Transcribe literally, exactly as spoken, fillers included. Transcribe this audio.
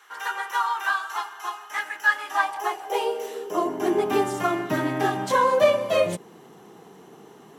The menorah, oh, oh, everybody light with me. Open the gifts from Hanukkah, Charlie.